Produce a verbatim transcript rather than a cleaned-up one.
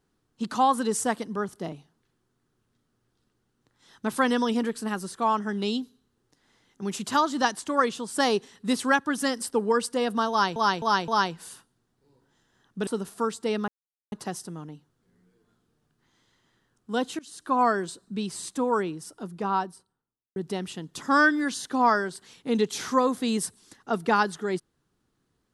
He calls it his second birthday. My friend Emily Hendrickson has a scar on her knee. And when she tells you that story, she'll say, this represents the worst day of my life, life, life, life. But it's the first day of my testimony. Let your scars be stories of God's redemption. Turn your scars into trophies of God's grace.